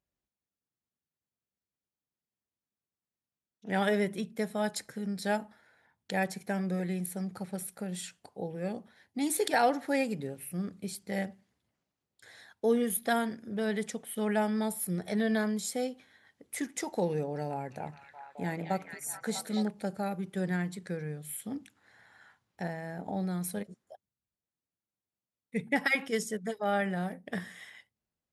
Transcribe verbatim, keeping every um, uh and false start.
Ya evet, ilk defa çıkınca gerçekten böyle insanın kafası karışık oluyor. Neyse ki Avrupa'ya gidiyorsun işte, o yüzden böyle çok zorlanmazsın. En önemli şey, Türk çok oluyor oralarda. Yani baktın sıkıştın, mutlaka bir dönerci görüyorsun. Ee, ondan sonra herkese de varlar.